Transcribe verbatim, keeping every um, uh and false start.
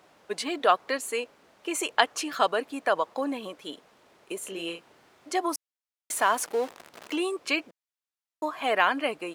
मुझे डॉक्टर से किसी अच्छी खबर की तवक्को नहीं थी, इसलिए जब उस सास को क्लीन चिट वो हैरान रह गई।